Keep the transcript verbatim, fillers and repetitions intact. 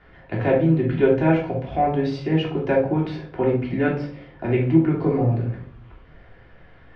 La cabine de pilotage comprend deux sièges côte à côte pour les pilotes avec double commande.